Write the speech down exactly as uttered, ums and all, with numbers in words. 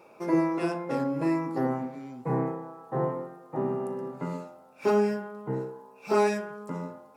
punya enenggung. Hai, hai.